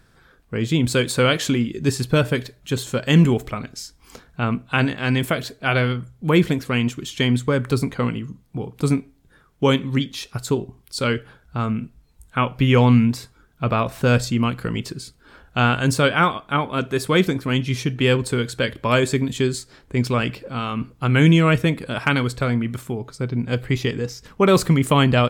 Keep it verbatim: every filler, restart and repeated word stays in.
regime. So so actually, this is perfect just for M-dwarf planets. Um, and and in fact, at a wavelength range which James Webb doesn't currently, well, doesn't, won't reach at all. So um, out beyond about thirty micrometers. Uh, and so out out at this wavelength range, you should be able to expect biosignatures, things like um, ammonia, I think. Uh, Hannah was telling me before, because I didn't appreciate this. What else can we find out